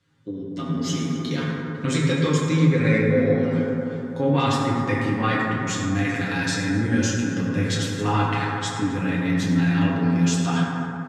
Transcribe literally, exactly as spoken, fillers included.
uutta musiikkia. No sitten tuo Stevie Ray Vaughan kovasti teki vaikutuksen meikäläiseen myöskin tuo Texas Blood, Stevie Rayn ensimmäinen albumi, josta